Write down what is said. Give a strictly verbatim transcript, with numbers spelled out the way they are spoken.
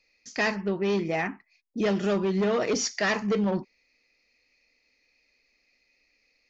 és carn d'ovella i el rovelló és carn de molt.